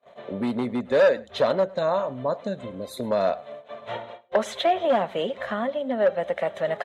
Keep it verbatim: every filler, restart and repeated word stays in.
විනිවිද ජනතා මත විමසුම. ඔස්ට්‍රේලියාවේ කාලීනව වැදගත් වන